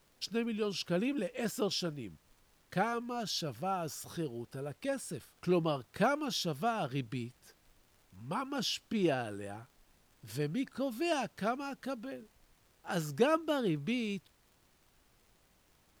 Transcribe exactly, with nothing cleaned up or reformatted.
שני מיליון שקלים לעשר שנים. כמה שווה הסחירות על הכסף? כלומר, כמה שווה הריבית, מה משפיע עליה, ומי קובע כמה אקבל. אז גם בריבית